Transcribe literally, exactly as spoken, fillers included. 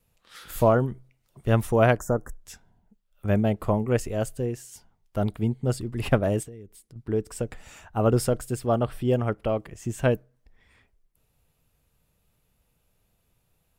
Vor allem, wir haben vorher gesagt, wenn man in Congress Erster ist, dann gewinnt man es üblicherweise, jetzt blöd gesagt. Aber du sagst, es war noch viereinhalb Tage. Es ist halt